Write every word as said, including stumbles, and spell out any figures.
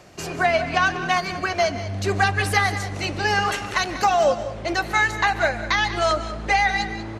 Brave young men and women to represent the blue and gold in the first ever annual Barron